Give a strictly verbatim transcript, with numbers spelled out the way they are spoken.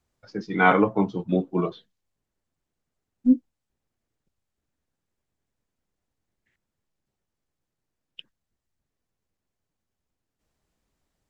asesinarlos con sus músculos.